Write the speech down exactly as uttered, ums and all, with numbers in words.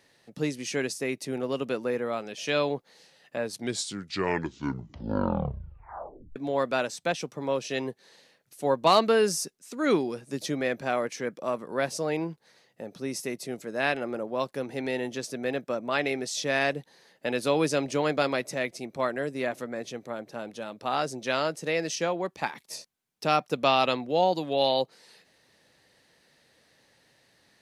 And please be sure to stay tuned a little bit later on the show as Mister Jonathan more about a special promotion for Bombas through the two-man power trip of wrestling. And please stay tuned for that. And I'm going to welcome him in in just a minute. But my name is Chad. And as always, I'm joined by my tag team partner, the aforementioned Primetime John Paz. And John, today on the show, we're packed. Top to bottom, wall to wall.